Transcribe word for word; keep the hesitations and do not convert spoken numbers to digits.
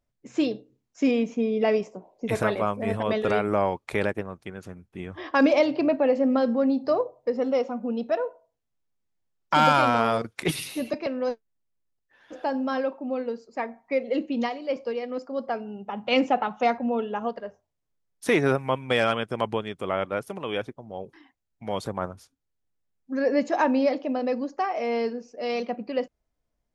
Sí, sí, sí, la he visto. Sí sé Esa cuál es. para mí Esa es también lo otra vi. loquera que no tiene sentido. A mí el que me parece más bonito es el de San Junípero. Siento que Ah, no, ok. siento que no es tan malo como los, o sea, que el final y la historia no es como tan, tan tensa, tan fea como las otras. Sí, ese es más, medianamente más bonito, la verdad. Este me lo vi así como, como dos semanas. De hecho, a mí el que más me gusta es el capítulo